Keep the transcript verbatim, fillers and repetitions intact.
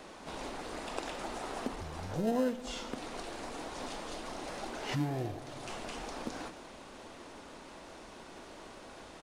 What? Yo.